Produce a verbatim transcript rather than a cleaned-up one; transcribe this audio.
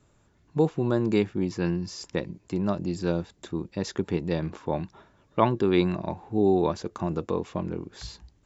both women gave reasons that did not deserve to exculpate them from wrongdoing or who was accountable from the ruse